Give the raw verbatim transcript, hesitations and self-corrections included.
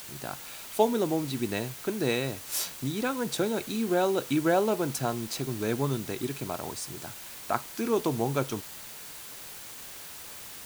포뮬러 모음집이네. 근데 니랑은 전혀 irrele- irrelevant한 책은 왜 보는데? 이렇게 말하고 있습니다. 딱 들어도 뭔가 좀